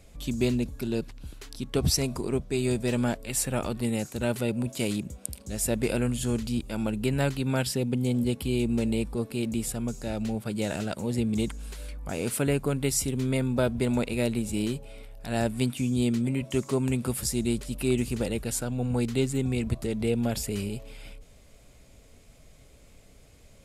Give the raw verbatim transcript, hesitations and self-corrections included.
ci benn club ci top cinq européen yooyu vraiment extraordinaire travail mucc ayib la Xabi Alonso di amal ginnaaw gi Marseille ba ñu njëkkee mëne kooke di Samaka moo fa jaar à la onzième minute waaye il fallait compter sur Memba Ben mooy égaliser à la vingt-et-unième minute comme ni nga ko fasalee ci kayitu xibaar ek sax moom mooy deuxième meilleur buteur des Marseillais